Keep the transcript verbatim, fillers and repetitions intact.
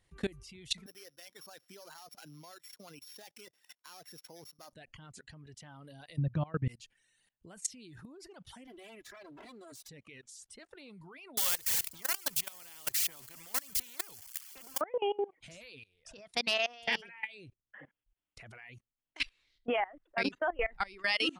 Could too. She's going to be at Bankers Life Fieldhouse on March twenty-second. Alex has told us about that concert coming to town uh, in the garbage. Let's see, who's going to play today to try to win those tickets? Tiffany in Greenwood, you're on the Joe and Alex show. Good morning to you. Good morning. Hey. Tiffany. Tiffany. Tiffany. Yes, I'm you, still here. Are you ready?